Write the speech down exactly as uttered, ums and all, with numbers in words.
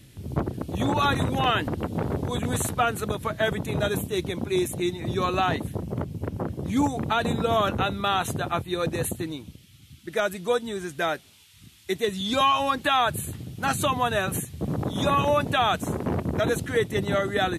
You are the one who is responsible for everything that is taking place in your life. You are the Lord and Master of your destiny. Because the good news is that it is your own thoughts, not someone else, your own thoughts that is creating your reality.